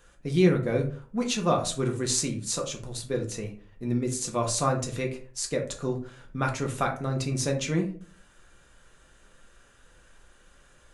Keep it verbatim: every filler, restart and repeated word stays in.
A year ago, which of us would have received such a possibility in the midst of our scientific, sceptical, matter-of-fact nineteenth century?